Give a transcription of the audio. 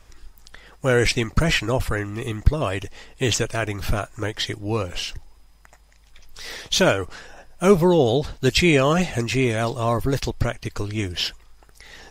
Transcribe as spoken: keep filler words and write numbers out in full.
whereas the impression often implied is that adding fat makes it worse. So, overall, the G I and G L are of little practical use.